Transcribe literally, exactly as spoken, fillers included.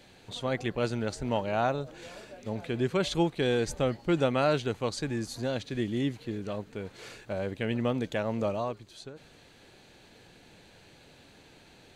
Souvent avec les presses de l'Université de Montréal. Donc, des fois, je trouve que c'est un peu dommage de forcer des étudiants à acheter des livres qui, entre, euh, avec un minimum de quarante dollars et tout ça.